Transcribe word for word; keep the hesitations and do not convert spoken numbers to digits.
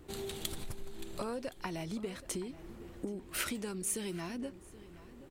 Ode à la liberté ou Freedom Sérénade